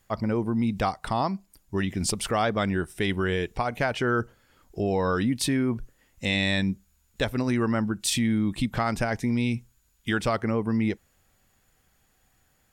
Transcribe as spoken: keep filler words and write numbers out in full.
talking over me dot com, where you can subscribe on your favorite podcatcher or YouTube. And definitely remember to keep contacting me. You're Talking Over Me